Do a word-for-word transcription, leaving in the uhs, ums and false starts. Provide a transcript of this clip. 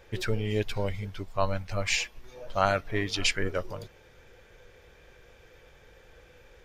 میتونی یه توهین تو کامنتاش تو هر پیجش پیدا کنی.